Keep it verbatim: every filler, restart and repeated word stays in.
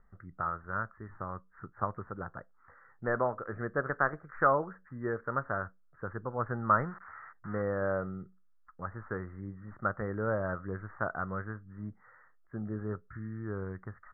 puis parle-en, tu sais, sors, sors tout ça de la tête. Mais bon, je m'étais préparé quelque chose, puis euh, finalement, ça ça s'est pas passé de même. Mais, euh, ouais, c'est ça. J'ai dit ce matin-là, elle voulait juste, elle m'a juste dit, tu ne désires plus, euh, qu'est-ce qui